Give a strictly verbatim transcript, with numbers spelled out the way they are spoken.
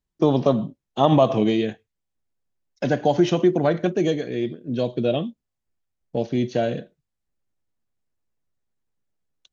तो मतलब आम बात हो गई है। अच्छा, कॉफी शॉप ही प्रोवाइड करते क्या जॉब के दौरान? कॉफी चाय?